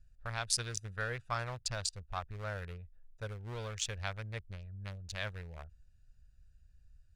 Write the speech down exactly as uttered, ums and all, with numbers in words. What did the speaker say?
Perhaps it is the very final test of popularity that a ruler should have a nickname known to everyone.